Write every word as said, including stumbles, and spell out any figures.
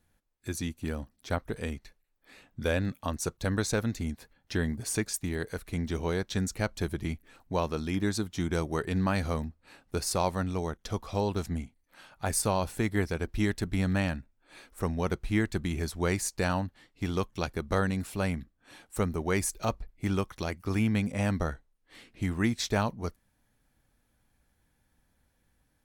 Ezekiel chapter eight. Then on September seventeenth, during the sixth year of King Jehoiachin's captivity, while the leaders of Judah were in my home, the sovereign Lord took hold of me. I saw a figure that appeared to be a man. From what appeared to be his waist down, he looked like a burning flame. From the waist up, he looked like gleaming amber. He reached out with